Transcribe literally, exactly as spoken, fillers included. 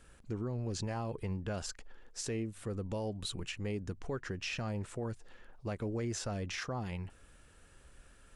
The room was now in dusk, save for the bulbs which made the portrait shine forth like a wayside shrine.